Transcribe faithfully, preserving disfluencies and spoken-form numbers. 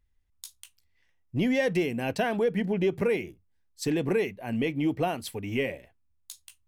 New Year Day na time where people dey pray, celebrate and make new plans for the year.